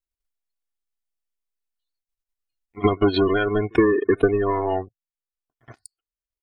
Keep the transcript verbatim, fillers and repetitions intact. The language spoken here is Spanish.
No, pues yo realmente he tenido